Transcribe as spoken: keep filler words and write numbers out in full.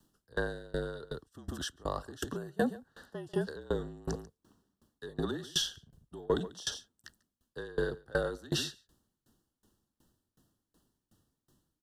äh, fünf Sprachen sprechen. Ähm, Englisch, Deutsch, äh, Persisch,